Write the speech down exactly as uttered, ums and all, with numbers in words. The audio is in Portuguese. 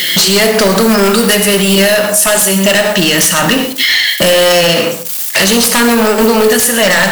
dia todo mundo deveria fazer terapia, sabe? É, a gente está num mundo muito acelerado